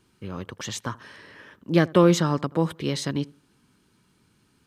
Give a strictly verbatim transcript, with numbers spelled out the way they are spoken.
sijoituksesta, ja toisaalta pohtiessani